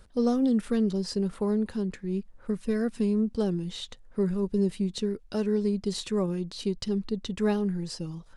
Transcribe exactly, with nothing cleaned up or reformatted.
Alone and friendless in a foreign country, her fair fame blemished, her hope in the future utterly destroyed, she attempted to drown herself.